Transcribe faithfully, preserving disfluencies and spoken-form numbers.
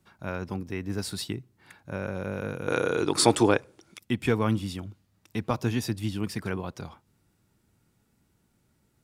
euh, donc des, des associés, euh, donc s'entourer, et puis avoir une vision, et partager cette vision avec ses collaborateurs.